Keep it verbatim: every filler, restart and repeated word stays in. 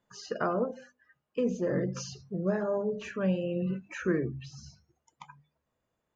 of Izzard's well-trained troops.